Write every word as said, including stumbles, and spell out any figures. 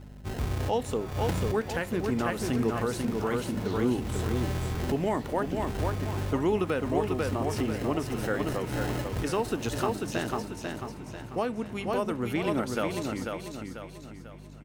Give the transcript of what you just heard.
Also, also, we're technically we're not technically a single not person single breaking person the rules. The rules. But more important, more important, the rule about mortals not seeing one of the fairy folk is also just common sense. Why would we bother revealing ourselves to you?